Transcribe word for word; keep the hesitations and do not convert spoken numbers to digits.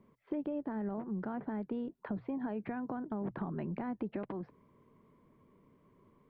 司機大佬唔該快啲，頭先喺將軍澳唐明街跌咗部